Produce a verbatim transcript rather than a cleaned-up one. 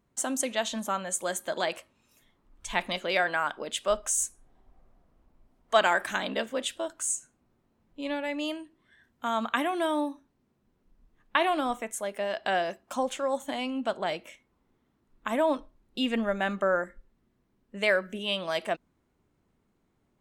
some suggestions on this list that, like, technically are not witch books, but are kind of witch books. You know what I mean? Um, I don't know. I don't know if it's, like, a, a cultural thing, but, like, I don't even remember there being, like, a